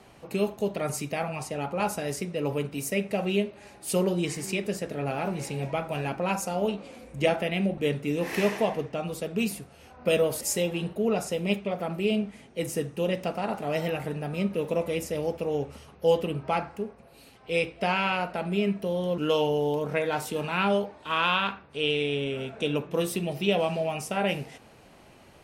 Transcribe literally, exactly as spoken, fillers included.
kioscos transitaron hacia la plaza, es decir, de los veintiséis que habían, solo diecisiete se trasladaron, y sin embargo en la plaza hoy ya tenemos veintidós kioscos aportando servicios, pero se vincula, se mezcla también el sector estatal a través del arrendamiento. Yo creo que ese es otro, otro impacto. Está también todo lo relacionado a eh, que en los próximos días vamos a avanzar en